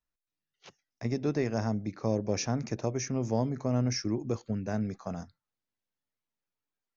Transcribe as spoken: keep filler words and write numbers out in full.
اگه دو دقیقه هم بیکار باشن کتابشونو وا میکنن و شروع به خوندن میکنن